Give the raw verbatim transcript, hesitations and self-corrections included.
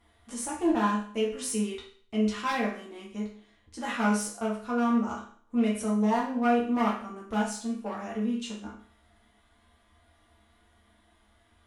The second bath they proceed, entirely naked, to the house of Kalamba, who makes a long white mark on the breast and forehead of each of them.